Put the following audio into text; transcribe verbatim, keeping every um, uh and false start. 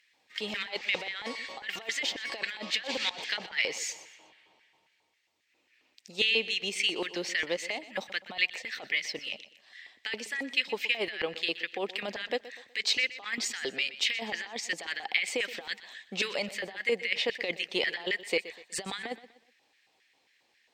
की हिमायत में बयान और वर्जिश न करना जल्द मौत का बायस। ये बीबीसी उर्दू सर्विस है। नुखबत मलिक से खबरें सुनिए। पाकिस्तान के खुफिया इदारों की एक रिपोर्ट के मुताबिक पिछले पाँच साल में छः हजार से ज्यादा ऐसे अफराद जो इंसदाद दहशत गर्दी की अदालत से जमानत